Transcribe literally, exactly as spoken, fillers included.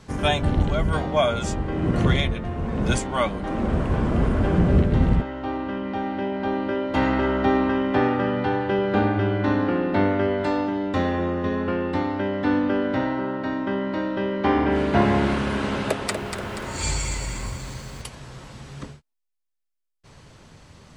thank whoever it was who created this road.